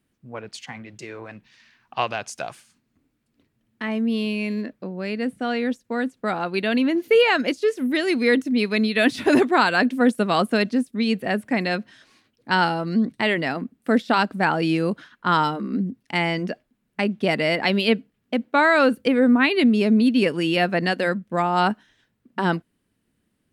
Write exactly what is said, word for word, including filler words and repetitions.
what it's trying to do and all that stuff. I mean, way to sell your sports bra. We don't even see them. It's just really weird to me when you don't show the product, first of all. So it just reads as kind of, um, I don't know, for shock value. Um, and I get it. I mean, it it borrows, it reminded me immediately of another bra um,